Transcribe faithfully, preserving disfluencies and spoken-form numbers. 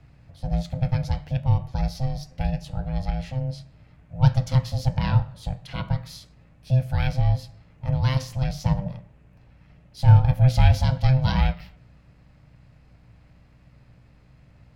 So these can be things like people, places, dates, organizations, what the text is about, so topics, key phrases, and lastly, sentiment. So if we say something like,